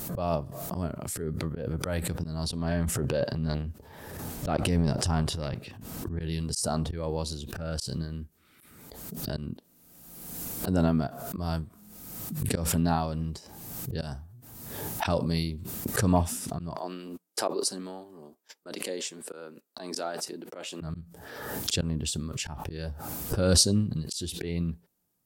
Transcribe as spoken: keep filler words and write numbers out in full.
well, I went through a bit of a breakup, and then I was on my own for a bit, and then that gave me that time to like really understand who I was as a person, and and and then I met my girlfriend now, and yeah, helped me come off. I'm not on tablets anymore or medication for anxiety or depression. I'm generally just a much happier person, and it's just been